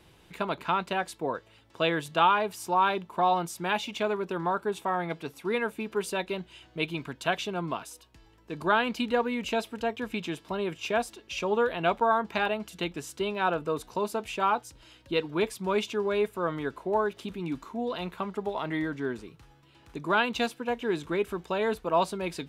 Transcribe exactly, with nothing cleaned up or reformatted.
become a contact sport. Players dive, slide, crawl, and smash each other with their markers, firing up to three hundred feet per second, making protection a must. The Grind T W Chest Protector features plenty of chest, shoulder, and upper arm padding to take the sting out of those close-up shots, yet wicks moisture away from your core, keeping you cool and comfortable under your jersey. The Grind Chest Protector is great for players, but also makes a